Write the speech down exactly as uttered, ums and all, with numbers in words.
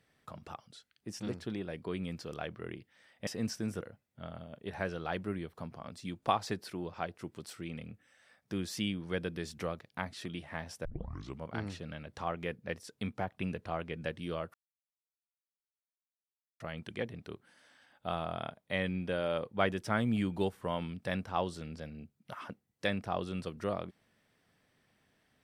compounds. It's mm. literally like going into a library. In this instance, uh, it has a library of compounds. You pass it through high throughput screening to see whether this drug actually has that mechanism of action mm. and a target that's impacting the target that you are trying to get into. Uh, and uh, by the time you go from ten thousands and ten thousands of drugs